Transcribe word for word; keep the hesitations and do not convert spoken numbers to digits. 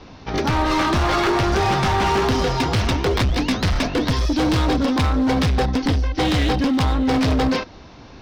Duman duman, tüttü duman.